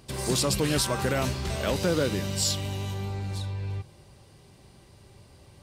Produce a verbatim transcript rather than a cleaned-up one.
Pusastoņas vakarā L T V viens.